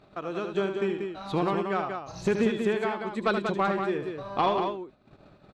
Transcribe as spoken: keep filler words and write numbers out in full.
रजत जयंती सोननिका से से गाँ कुचिपाली छपा है